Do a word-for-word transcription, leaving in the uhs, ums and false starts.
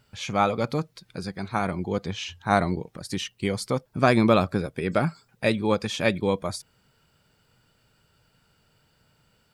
válogatott, ezeken három gólt és három gólpaszt is kiosztott. Vágjunk bele a közepébe, egy gólt és egy gólpaszt